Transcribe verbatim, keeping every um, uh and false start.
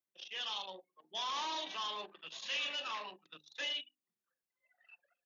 Shit all over the walls, all over the ceiling, all over the sink.